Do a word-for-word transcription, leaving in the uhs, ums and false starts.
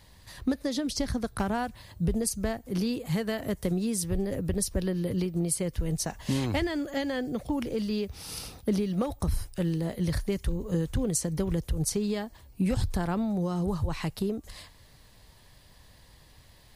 ما تنجمش تاخذ قرار بالنسبة لهذا التمييز بالنسبة للنساء التوانسة. أنا أنا نقول اللي اللي الموقف اللي خذته تونس الدولة التونسية يحترم وهو حكيم.